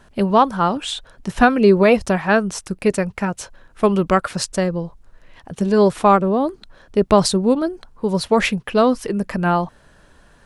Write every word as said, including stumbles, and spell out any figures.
In one house, the family waved their hands to Kit and Kat from the breakfast table, and a little farther on, they passed a woman who was washing clothes in the canal.